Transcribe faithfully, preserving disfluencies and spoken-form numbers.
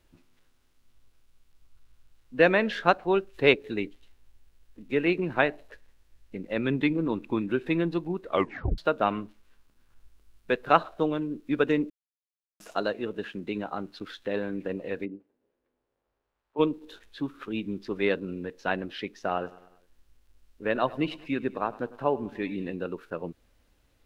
Der Mensch hat wohl täglich Gelegenheit, in Emmendingen und Gundelfingen so gut als Amsterdam Betrachtungen über den aller irdischen Dinge anzustellen, wenn er will, und zufrieden zu werden mit seinem Schicksal, wenn auch nicht viel gebratene Tauben für ihn in der Luft herum.